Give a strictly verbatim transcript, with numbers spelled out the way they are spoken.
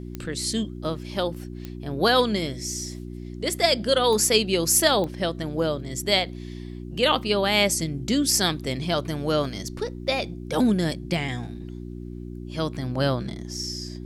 pursuit of health and wellness. This that good old save yourself health and wellness. That get off your ass and do something health and wellness. Put that donut down health and wellness.